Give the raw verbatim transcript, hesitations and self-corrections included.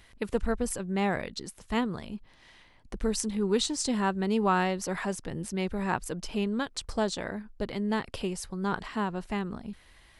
If the purpose of marriage is the family, the person who wishes to have many wives or husbands may perhaps obtain much pleasure, but in that case will not have a family.